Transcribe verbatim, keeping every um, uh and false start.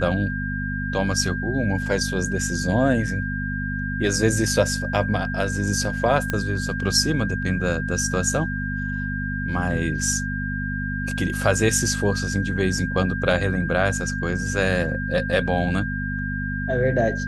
cada um toma seu rumo, faz suas decisões, e às vezes isso, as- ama- às vezes isso afasta, às vezes isso aproxima, depende da, da situação, mas que- fazer esse esforço assim de vez em quando para relembrar essas coisas é, é, é bom, né? É verdade.